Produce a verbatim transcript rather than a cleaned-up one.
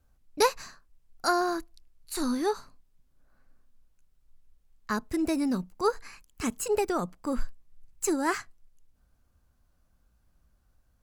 네? 아, 저요? 아픈 데는 없고 다친 데도 없고 좋아.